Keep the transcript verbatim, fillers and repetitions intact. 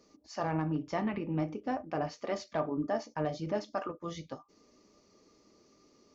serà la mitjana aritmètica de les tres preguntes elegides per l'opositor.